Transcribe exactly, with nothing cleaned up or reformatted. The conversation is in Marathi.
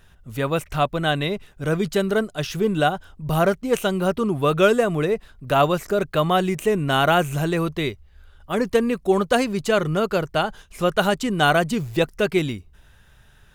व्यवस्थापनाने रविचंद्रन अश्विनला भारतीय संघातून वगळल्यामुळे गावस्कर कमालीचे नाराज झाले होते आणि त्यांनी कोणताही विचार न करता स्वतःची नाराजी व्यक्त केली.